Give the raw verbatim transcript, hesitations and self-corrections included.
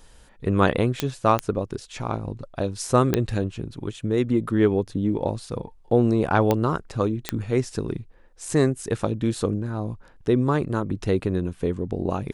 In my anxious thoughts about this child, I have some intentions which may be agreeable to you also, only I will not tell you too hastily, since, if I do so now, they might not be taken in a favorable light.